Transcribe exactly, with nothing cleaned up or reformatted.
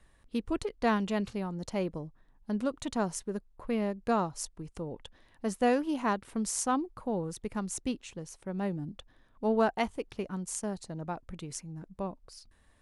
He put it down gently on the table and looked at us with a queer gasp, we thought, as though he had from some cause become speechless for a moment, or were ethically uncertain about producing that box.